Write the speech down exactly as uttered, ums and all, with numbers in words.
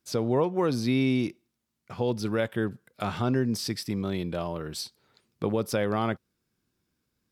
So World War Z holds the record one hundred sixty million dollars. But what's ironic,